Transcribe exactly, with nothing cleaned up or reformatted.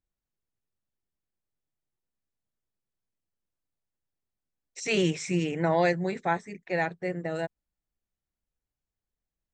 Sí, sí, no, es muy fácil quedarte en deuda.